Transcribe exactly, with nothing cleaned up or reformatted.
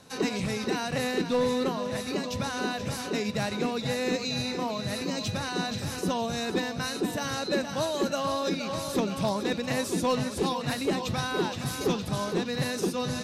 ای حیدر دوران علی اکبر، ای دریای ایمان علی اکبر، صاحب منصب بالایی، سلطان ابن سلطان علی اکبر، سلطان ابن سلطان